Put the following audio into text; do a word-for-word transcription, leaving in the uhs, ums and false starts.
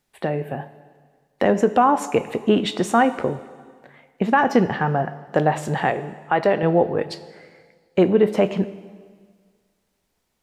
over. There was a basket for each disciple. If that didn't hammer the lesson home, I don't know what would. It would have taken